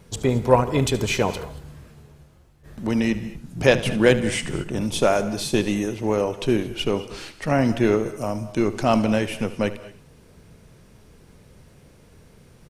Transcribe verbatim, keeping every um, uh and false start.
being brought into the shelter. We need pets registered inside the city as well, too. So trying to um, do a combination of making